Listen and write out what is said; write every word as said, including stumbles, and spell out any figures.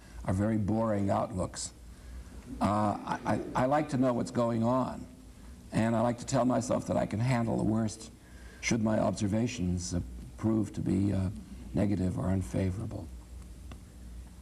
are very boring outlooks. Uh, I, I like to know what's going on, and I like to tell myself that I can handle the worst should my observations uh, prove to be uh, negative or unfavorable.